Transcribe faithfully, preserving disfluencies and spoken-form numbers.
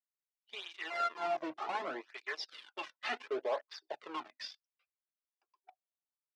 He is one of the primary figures of heterodox economics.